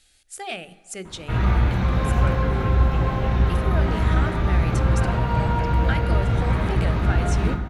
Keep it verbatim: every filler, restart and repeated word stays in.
Say, said Jane, if you're only half married to Mister Hobart, I'd go with whole figure, advise you.